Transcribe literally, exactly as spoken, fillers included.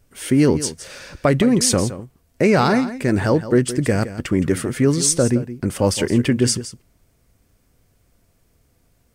fields. By doing so, A I can help bridge the gap between different fields of study and foster interdisciplinary